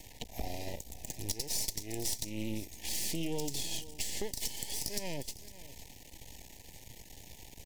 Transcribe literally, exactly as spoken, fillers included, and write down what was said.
Uh, this is the field trip. Uh,